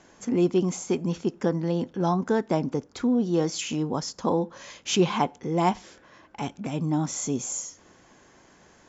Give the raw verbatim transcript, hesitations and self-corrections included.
living significantly longer than the two years she was told she had left at diagnosis.